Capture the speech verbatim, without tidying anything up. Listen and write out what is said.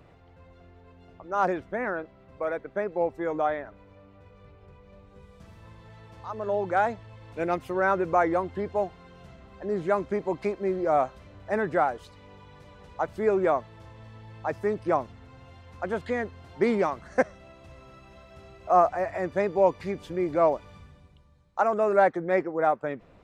I'm not his parent, but at the paintball field I am. I'm an old guy, and I'm surrounded by young people, and these young people keep me uh, energized. I feel young. I think young. I just can't be young. uh, and, and paintball keeps me going. I don't know that I could make it without paintball.